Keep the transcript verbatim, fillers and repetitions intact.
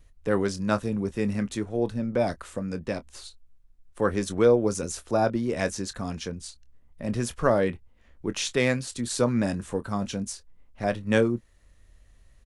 There was nothing within him to hold him back from the depths, for his will was as flabby as his conscience, and his pride, which stands to some men for conscience, had no